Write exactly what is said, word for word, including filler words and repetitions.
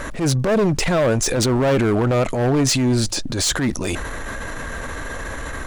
His budding talents as a writer were not always used discreetly.